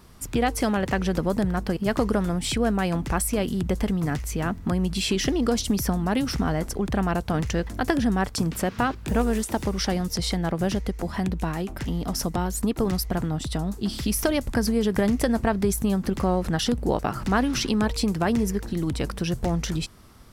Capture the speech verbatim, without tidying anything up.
Inspiracją, ale także dowodem na to, jak ogromną siłę mają pasja i determinacja. Moimi dzisiejszymi gośćmi są Mariusz Malec, ultramaratończyk, a także Marcin Cepa, rowerzysta poruszający się na rowerze typu handbike i osoba z niepełnosprawnością. Ich historia pokazuje, że granice naprawdę istnieją tylko w naszych głowach. Mariusz i Marcin, dwaj niezwykli ludzie, którzy połączyli się